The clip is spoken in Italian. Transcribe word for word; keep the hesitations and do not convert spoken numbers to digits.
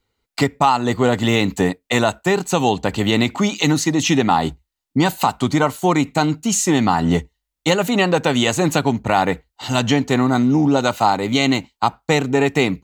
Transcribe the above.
Che palle quella cliente, è la terza volta che viene qui e non si decide mai. Mi ha fatto tirar fuori tantissime maglie e alla fine è andata via senza comprare. La gente non ha nulla da fare, viene a perdere tempo.